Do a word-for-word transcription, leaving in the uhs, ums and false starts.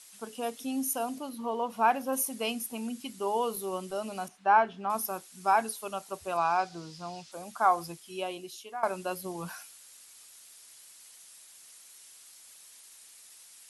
Porque aqui em Santos rolou vários acidentes, tem muito idoso andando na cidade, nossa, vários foram atropelados, então foi um caos aqui, aí eles tiraram das ruas.